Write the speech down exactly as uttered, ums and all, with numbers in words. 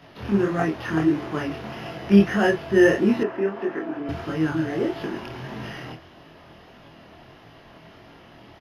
in the right time and place, because the music feels different when you play it on the right instrument.